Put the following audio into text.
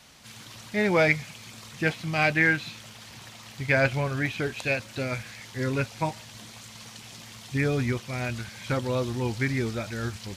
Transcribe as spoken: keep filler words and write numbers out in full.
Anyway, just some ideas. If you guys want to research that uh, airlift pump deal, you'll find several other little videos out there for